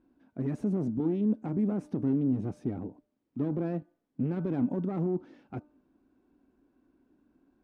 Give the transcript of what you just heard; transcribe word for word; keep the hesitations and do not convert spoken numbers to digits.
A ja sa zas bojím, aby vás to veľmi nezasiahlo. Dobre, naberám odvahu a